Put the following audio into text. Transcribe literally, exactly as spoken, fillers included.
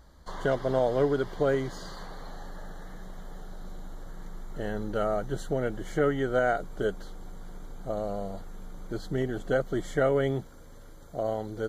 jumping all over the place. And uh, just wanted to show you that that uh, this meter is definitely showing um, that